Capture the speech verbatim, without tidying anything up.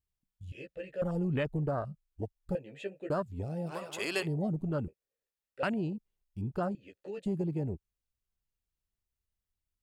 ఏ పరికరాలు లేకుండా ఒక్క నిమిషం కూడా వ్యాయామం చేయలేనేమో అనుకున్నాను, కానీ ఇంకా ఎక్కువ చేయగలిగాను.